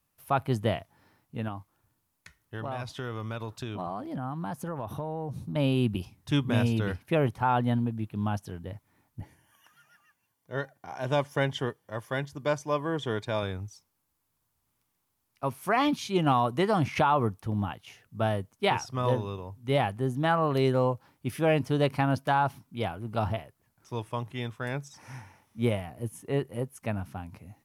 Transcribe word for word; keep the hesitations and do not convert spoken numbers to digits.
fuck is that? You know. You're well, a master of a metal tube. Well, you know, a master of a hole, maybe. Tube maybe. master. If you're Italian, maybe you can master that. Or, I thought French were, are French the best lovers or Italians? Oh, French, you know, they don't shower too much, but yeah. They smell a little. Yeah, they smell a little. If you're into that kind of stuff, yeah, go ahead. It's a little funky in France? Yeah, it's it, it's kind of funky.